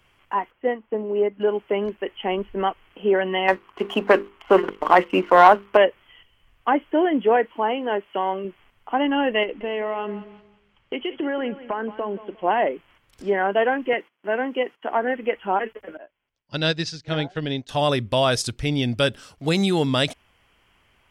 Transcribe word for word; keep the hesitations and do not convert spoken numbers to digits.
I sent some weird little things that changed them up here and there to keep it sort of spicy for us. But I still enjoy playing those songs. I don't know, they, they're um, they're just really fun songs to play. You know, they don't get, they don't get, I never get tired of it. I know this is coming yeah. from an entirely biased opinion, but when you were making